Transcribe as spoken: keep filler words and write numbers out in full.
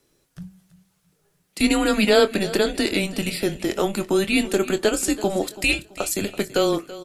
Tiene una mirada penetrante e inteligente, aunque podría interpretarse como hostil hacia el espectador.